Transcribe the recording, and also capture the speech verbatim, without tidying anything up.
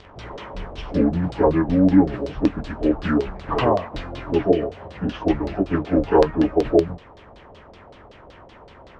ตัวนี้จะได้รู้เรื่องของเศรษฐกิจพอเพียงแล้วก็อีกส่วนหนึ่งก็เป็นโครงการเกี่ยวกับ